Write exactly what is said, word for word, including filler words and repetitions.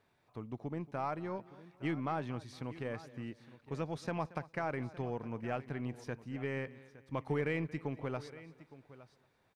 il documentario, io immagino si siano chiesti cosa possiamo attaccare intorno di altre iniziative insomma, coerenti con quella storia.